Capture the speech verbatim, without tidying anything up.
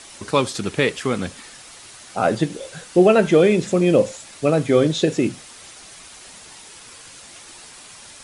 were close to the pitch, weren't they? Uh, it's a, but when I joined, funny enough, when I joined City,